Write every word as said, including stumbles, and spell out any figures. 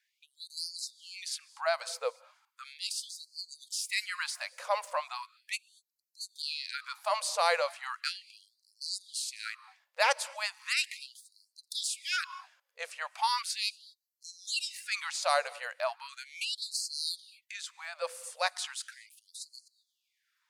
Longus and brevis, the, the muscles, the extenuous that come from the big, the thumb side of your elbow side. That's where they come from. But guess what? If your palms up, the middle finger side of your elbow, the medial side, is where the flexors come from.